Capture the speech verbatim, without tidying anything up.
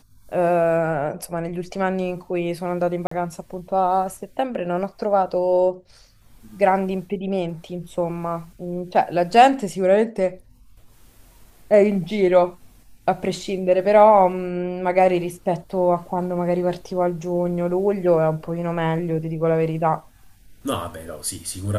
Eh, insomma, negli ultimi anni in cui sono andata in vacanza appunto a settembre non ho trovato grandi impedimenti, insomma. Mm, cioè, la gente sicuramente è in giro, a prescindere, però mm, magari rispetto a quando magari partivo a giugno, luglio è un pochino meglio, ti dico la verità. No, vabbè, no, sì,